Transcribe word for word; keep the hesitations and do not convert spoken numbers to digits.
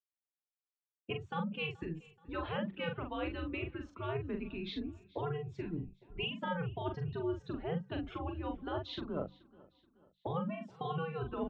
In some cases, your healthcare provider may prescribe medications or insulin. These are important tools to help control your blood sugar. Always follow your doctor.